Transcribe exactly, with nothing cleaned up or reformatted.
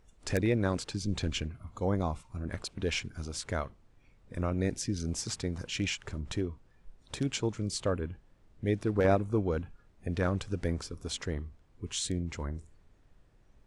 Teddy announced his intention of going off on an expedition as a scout, and on Nancy's insisting that she should come too, the two children started, made their way out of the wood, and down to the banks of the stream, which soon joined